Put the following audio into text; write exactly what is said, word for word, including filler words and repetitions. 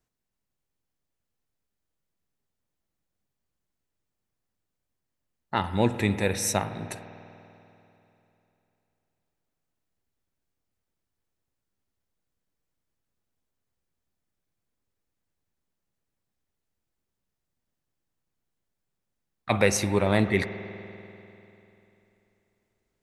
Ah, molto interessante. Vabbè, sicuramente il